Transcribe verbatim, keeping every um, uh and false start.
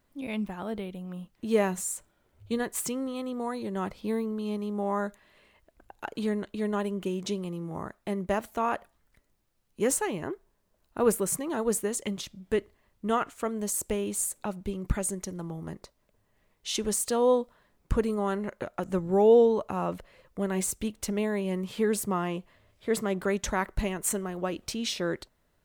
You're invalidating me. Yes. You're not seeing me anymore. You're not hearing me anymore. You're, you're not engaging anymore. And Bev thought, yes, I am. I was listening. I was this. and she, But not from the space of being present in the moment. She was still putting on the role of, when I speak to Marion, here's my, here's my gray track pants and my white t-shirt.